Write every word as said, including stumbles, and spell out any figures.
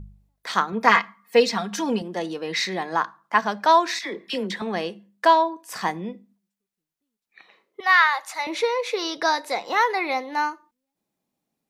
唐代非常著名的一位诗人了，他和高适并称为高岑。那岑参是一个怎样的人呢？